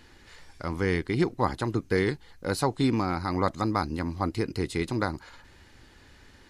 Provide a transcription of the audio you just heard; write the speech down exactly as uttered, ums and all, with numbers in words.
về cái hiệu quả trong thực tế sau khi mà hàng loạt văn bản nhằm hoàn thiện thể chế trong Đảng.